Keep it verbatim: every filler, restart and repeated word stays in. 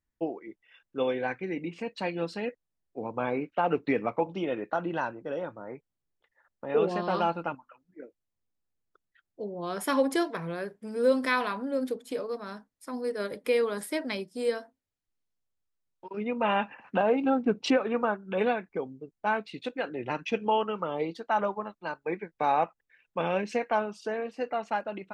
Hội, rồi là cái gì đi xét tranh cho sếp. Ủa mày, tao được tuyển vào công ty này để tao đi làm những cái đấy hả mày? Mày ơi, sếp tao Ủa, giao cho tao một đống việc. ủa sao hôm trước bảo là lương cao lắm, lương chục triệu cơ mà. Xong bây giờ lại kêu là sếp này kia. Ừ, nhưng mà đấy lương chục triệu, nhưng mà đấy là kiểu tao chỉ chấp nhận để làm chuyên môn thôi mày, chứ tao đâu có làm mấy việc vặt. Mà ơi, sếp tao sếp, sếp tao sai tao đi